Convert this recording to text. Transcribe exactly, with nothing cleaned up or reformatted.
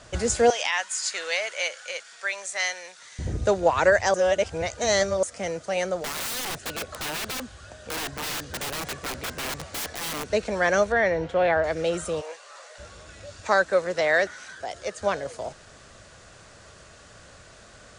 It just really adds to it. It, it brings in the water element. Animals can play in the water if they get cold. Um, they can run over and enjoy our amazing park over there, but it's wonderful.